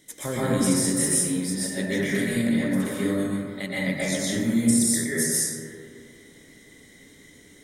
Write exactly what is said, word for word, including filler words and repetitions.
Parties, it seems, had been drinking and were feeling an extreme spirits.